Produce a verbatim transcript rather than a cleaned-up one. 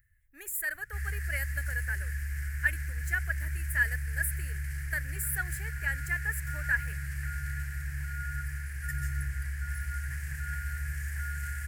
मी सर्वतोपरी प्रयत्न करत आलो आणि तुमच्या पद्धती चालत नसतील तर निस्संशय त्यांच्यातच खोट आहे.